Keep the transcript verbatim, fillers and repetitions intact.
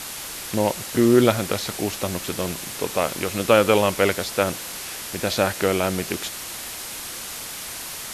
No kyllähän tässä kustannukset on, tota, jos nyt ajatellaan pelkästään mitä sähköön lämmitykset